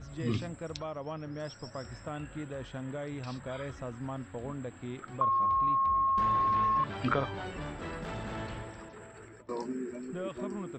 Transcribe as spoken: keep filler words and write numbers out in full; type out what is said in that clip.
جयशंकर با روانه میاشت په پاکستان کې د شنګای همکارۍ سازمان په غونډه کې برخه اخلي. د خبرونو